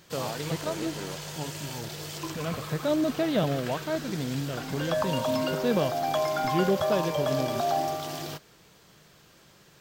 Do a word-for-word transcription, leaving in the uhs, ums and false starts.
ありますよね、それは。でなんかセカンドキャリアも若い時に産んだら取りやすいのかな。例えばじゅうろくさいで子供を産む。